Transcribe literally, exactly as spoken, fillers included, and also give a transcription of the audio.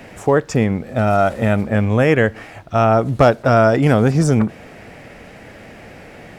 fourteen uh, and, and later. Uh, but, uh, you know, he's an